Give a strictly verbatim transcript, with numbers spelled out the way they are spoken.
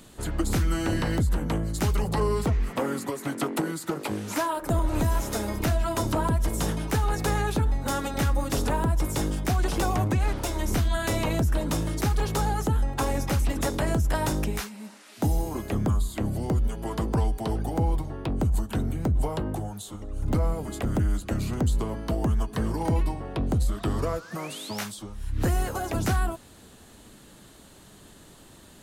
Тебя сильно искренне смотрю в глаза, а из глаз летят искорки. За окном я стою в бежевом платьице. Давай сбежим, на меня будешь тратиться. Будешь любить меня сильно и искренне. Смотришь в глаза, а из глаз летят искорки. Город для нас сегодня подобрал погоду. Выгляни в оконце. Давай скорее сбежим с тобой на природу, загорать на солнце. Ты возьмешь за руку.